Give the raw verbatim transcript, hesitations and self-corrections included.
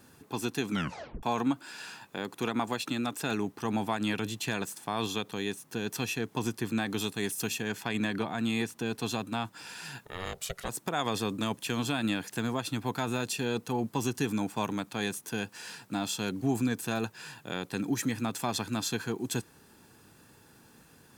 pozytywny form, która ma właśnie na celu promowanie rodzicielstwa, że to jest coś pozytywnego, że to jest coś fajnego, a nie jest to żadna e, przykra sprawa, żadne obciążenie. Chcemy właśnie pokazać tą pozytywną formę. To jest nasz główny cel, ten uśmiech na twarzach naszych uczestników.